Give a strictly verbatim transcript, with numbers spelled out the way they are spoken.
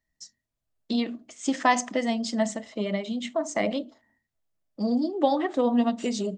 e se faz presente nessa feira, a gente consegue um bom retorno, eu acredito.